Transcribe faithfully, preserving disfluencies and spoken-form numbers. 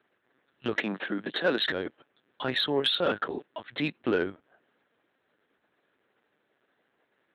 Looking through the telescope, I saw a circle of deep blue.